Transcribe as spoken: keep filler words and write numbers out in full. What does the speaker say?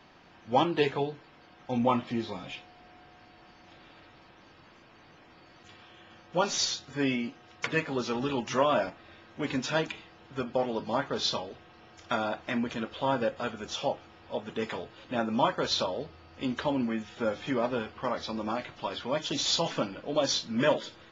one decal on one fuselage. Once the decal is a little drier, we can take the bottle of Microsol uh, and we can apply that over the top of the decal. Now the Microsol, in common with a few other products on the marketplace, will actually soften, almost melt